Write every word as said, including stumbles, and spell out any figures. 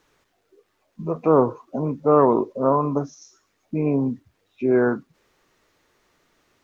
The turf and gravel around the scene cheered.